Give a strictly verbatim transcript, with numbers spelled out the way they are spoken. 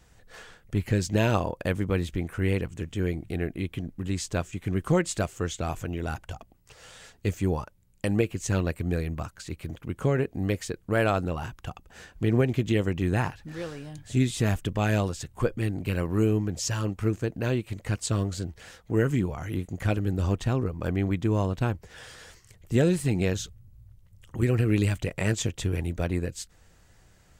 because now everybody's being creative. They're doing, you know, you can release stuff, you can record stuff first off on your laptop if you want and make it sound like a million bucks. You can record it and mix it right on the laptop. I mean, when could you ever do that? Really, yeah. So you used to have to buy all this equipment and get a room and soundproof it. Now you can cut songs and wherever you are, you can cut them in the hotel room. I mean, we do all the time. The other thing is, we don't really have to answer to anybody that's